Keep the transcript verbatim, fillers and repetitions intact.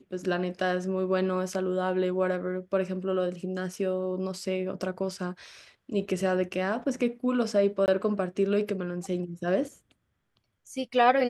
pues la neta es muy bueno, es saludable, whatever, por ejemplo, lo del gimnasio, no sé, otra cosa, y que sea de que, ah, pues qué cool, o sea, y poder compartirlo y que me lo enseñen, ¿sabes? Sí, claro, y